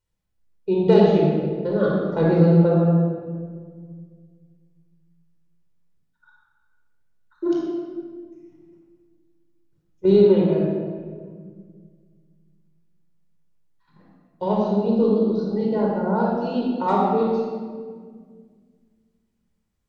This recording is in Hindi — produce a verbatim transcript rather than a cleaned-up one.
इंटर्नशिप है ना, ताकि सिंपल। फ्री में क्या? और सुनिए तो उसमें क्या था कि आप कोई